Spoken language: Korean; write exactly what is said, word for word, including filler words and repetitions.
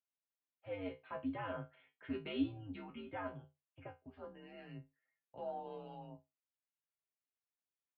배 밥이랑 그 메인 요리랑 해 갖고서는 어